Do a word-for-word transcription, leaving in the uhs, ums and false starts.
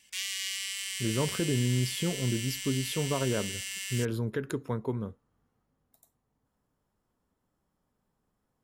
Les entrées des munitions ont des dispositions variables, mais elles ont quelques points communs.